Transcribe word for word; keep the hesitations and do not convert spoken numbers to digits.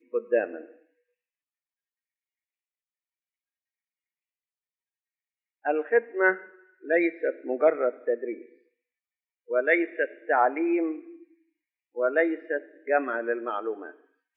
قدامنا. الخدمة ليست مجرد تدريس، وليست تعليم، وليست جمع للمعلومات.